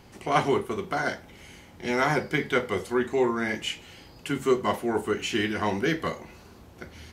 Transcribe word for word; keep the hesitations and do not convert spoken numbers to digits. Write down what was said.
plywood for the back. And I had picked up a three quarter inch, two foot by four foot sheet at Home Depot.